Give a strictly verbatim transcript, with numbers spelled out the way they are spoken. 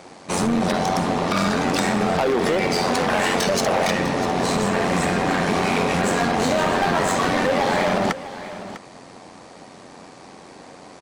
Are you okay? Just okay.